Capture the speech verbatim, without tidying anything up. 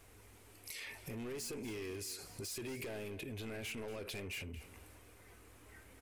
In recent years, the city gained international attention.